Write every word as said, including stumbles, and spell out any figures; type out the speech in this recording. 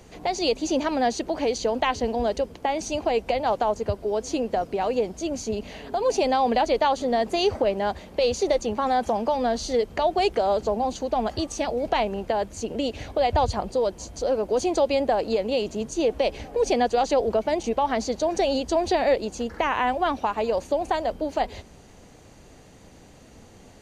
但是也提醒他们呢是不可以使用大声公的，就担心会干扰到这个国庆的表演进行。而目前呢，我们了解到是呢，这一回呢，北市的警方呢，总共呢是高规格，总共出动了一千五百名的警力，会来到场做这个国庆周边的演练以及戒备。目前呢，主要是有五个分局，包含是中正一、中正二以及大安、万华还有松山的部分。